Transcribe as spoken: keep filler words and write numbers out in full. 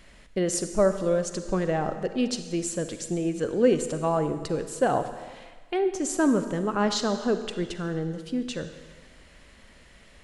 It is superfluous to point out that each of these subjects needs at least a volume to itself, and to some of them I shall hope to return in the future.